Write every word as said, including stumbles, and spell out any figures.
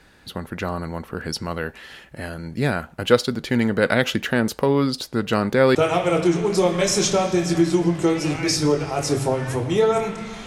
There's one for John and one for his mother. And yeah, adjusted the tuning a bit. I actually transposed the John Daly. Dann haben wir natürlich unseren Messestand, den Sie besuchen können, sich ein bisschen über den A C V informieren.